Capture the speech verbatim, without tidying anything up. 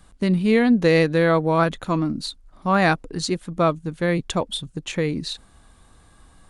Then here and there there are wide commons, high up as if above the very tops of the trees.